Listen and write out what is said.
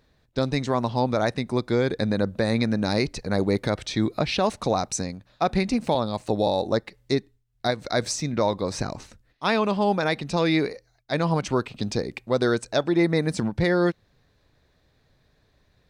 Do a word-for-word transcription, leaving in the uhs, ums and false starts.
done things around the home that I think look good, and then a bang in the night, and I wake up to a shelf collapsing, a painting falling off the wall. Like it, I've I've seen it all go south. I own a home, and I can tell you, I know how much work it can take, whether it's everyday maintenance and repair,